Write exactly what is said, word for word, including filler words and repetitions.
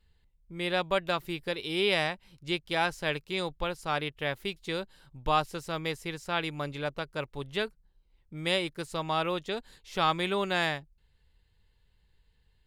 मेरा बड्डा फिकर एह् ऐ जे क्या सड़कें उप्पर सारी ट्रैफिक च बस्स समें सिर साढ़ी मंजला तक्कर पुज्जग। में इक समारोह् च शामल होना ऐ।